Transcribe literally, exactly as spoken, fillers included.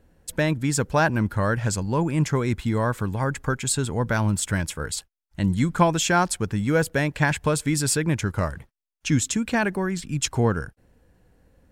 Bank Visa Platinum Card has a low intro A P R for large purchases or balance transfers. And you call the shots with the U S Bank Cash Plus Visa Signature Card. Choose two categories each quarter.